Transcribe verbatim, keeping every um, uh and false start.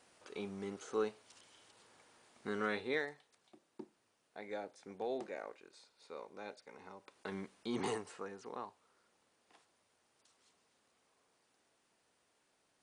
immensely. And then right here, I got some bowl gouges, so that's going to help im immensely as well.